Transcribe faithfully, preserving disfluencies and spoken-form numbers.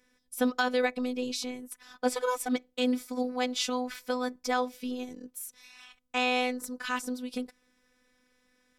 Some other recommendations. Let's talk about some influential Philadelphians and some costumes we can